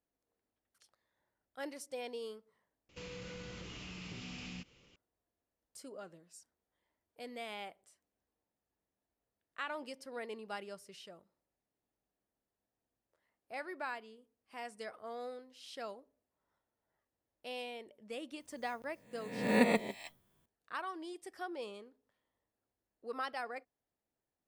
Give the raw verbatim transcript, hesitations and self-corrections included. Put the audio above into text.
understanding to others, and that I don't get to run anybody else's show. Everybody has their own show, and they get to direct those shows. I don't need to come in with my direct